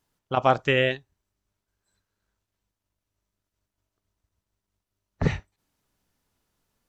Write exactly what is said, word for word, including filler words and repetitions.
La parte...